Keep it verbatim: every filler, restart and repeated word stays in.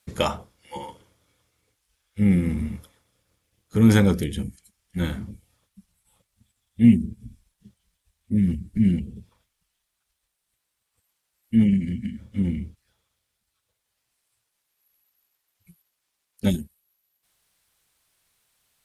그러니까 뭐, 음, 그런 생각들 좀. 네. 음, 음, 음, 음, 음, 음, 음. 네.